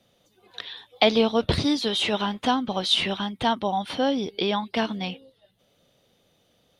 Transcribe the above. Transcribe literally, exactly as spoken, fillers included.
Elle est reprise sur un timbre sur un timbre en feuille et en carnet.